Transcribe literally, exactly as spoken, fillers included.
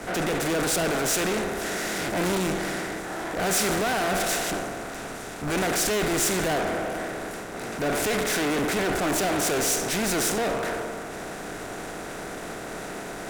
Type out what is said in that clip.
to get to the other side of the city. And he, as he left, the next day they see that, that fig tree, and Peter points out and says, Jesus, look.